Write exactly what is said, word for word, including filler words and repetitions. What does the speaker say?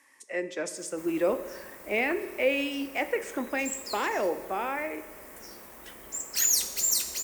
and Justice Alito, and a ethics complaint filed by